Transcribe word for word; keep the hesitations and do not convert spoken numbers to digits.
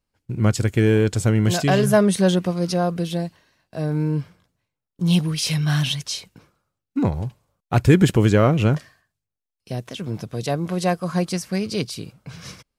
Macie takie czasami myśli? No, Elza że... myślę, że powiedziałaby, że um, nie bój się marzyć. No. A ty byś powiedziała, że? Ja też bym to powiedziała. Bym powiedziała, kochajcie swoje dzieci.